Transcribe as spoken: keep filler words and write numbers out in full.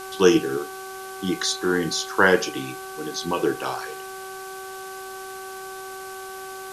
later, he experienced tragedy when his mother died.